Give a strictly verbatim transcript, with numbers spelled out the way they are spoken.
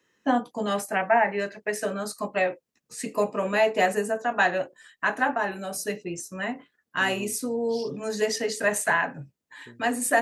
tanto com o nosso trabalho e outra pessoa não se, compre, se compromete, às vezes atrapalha, atrapalha o nosso serviço, né? Aí isso nos deixa estressado. Mas isso é